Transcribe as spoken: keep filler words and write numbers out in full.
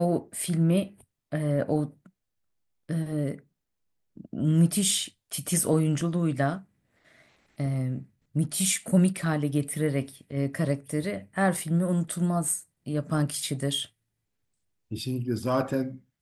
o filmi e, o e, müthiş titiz oyunculuğuyla e, müthiş komik hale getirerek e, karakteri her filmi unutulmaz yapan kişidir. Kesinlikle zaten